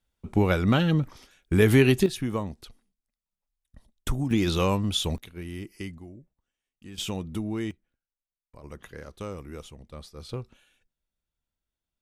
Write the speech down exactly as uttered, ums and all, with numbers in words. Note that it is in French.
pour elle-même la vérité suivante. Tous les hommes sont créés égaux, ils sont doués par le Créateur, lui à son temps c'était ça,